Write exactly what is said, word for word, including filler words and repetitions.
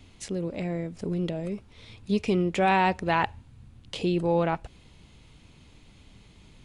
This little area of the window, you can drag that keyboard up